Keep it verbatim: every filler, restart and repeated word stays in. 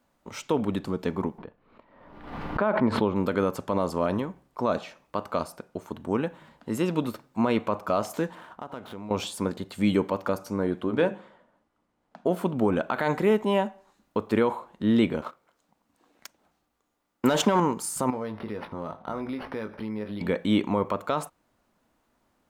Что будет в этой группе? Как несложно догадаться по названию, Clutch – подкасты о футболе. Здесь будут мои подкасты, а также можете смотреть видео-подкасты на ютубе о футболе, а конкретнее о трех лигах. Начнем с самого интересного. Английская премьер-лига и мой подкаст